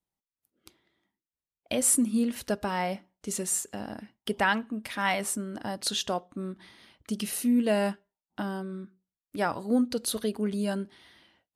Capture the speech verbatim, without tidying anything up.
Essen hilft dabei, dieses äh, Gedankenkreisen äh, zu stoppen, die Gefühle ähm, ja, runter zu regulieren,